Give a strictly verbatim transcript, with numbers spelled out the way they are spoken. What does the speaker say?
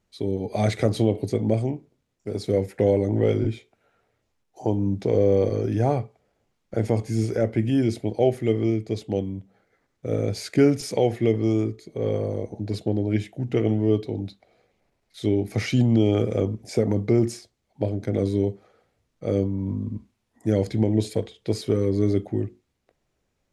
So, ah, ich kann es hundert Prozent machen. Es wäre auf Dauer langweilig. Und äh, ja, einfach dieses R P G, dass man auflevelt, dass man äh, Skills auflevelt äh, und dass man dann richtig gut darin wird und so verschiedene, ähm, ich sag mal, Builds machen kann. Also, ähm, ja, auf die man Lust hat. Das wäre sehr, sehr cool.